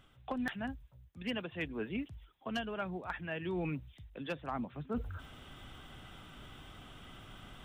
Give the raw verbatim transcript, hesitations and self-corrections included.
قلنا احنا بدينا بالسيد الوزير، قلنا له راهو احنا اليوم الجلسه العامه فصلت،